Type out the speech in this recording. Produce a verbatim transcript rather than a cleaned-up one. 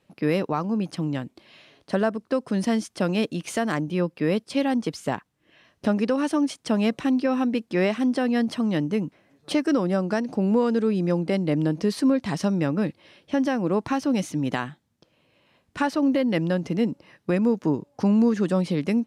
교회 왕우미 청년, 전라북도 군산시청의 익산 안디옥교회 최란 집사, 경기도 화성시청의 판교 한빛교회 한정현 청년 등 최근 오 년간 공무원으로 임용된 랩넌트 이십오 명을 현장으로 파송했습니다. 파송된 랩넌트는 외무부, 국무조정실 등